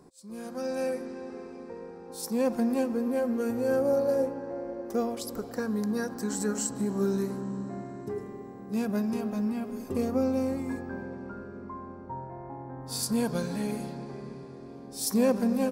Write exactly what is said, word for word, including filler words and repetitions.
С неба лей, с неба, неба, неба, неба лей. Дождь, пока меня ты ждешь, не болей. Небо, небо, небо, небо лей. С неба лей, с неба, неба.